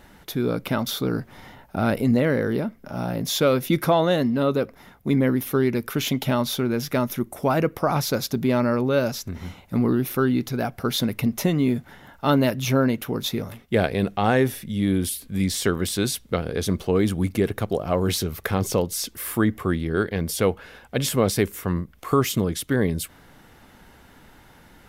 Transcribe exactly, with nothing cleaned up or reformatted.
to a counselor uh, in their area. Uh, and so if you call in, know that we may refer you to a Christian counselor that's gone through quite a process to be on our list, mm-hmm. and we'll refer you to that person to continue on that journey towards healing. Yeah, and I've used these services uh, as employees. We get a couple hours of consults free per year. And so I just want to say from personal experience,